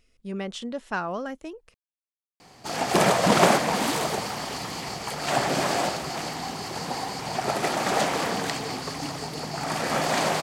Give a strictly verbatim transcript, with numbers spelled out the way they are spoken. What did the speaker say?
You mentioned a fowl, I think?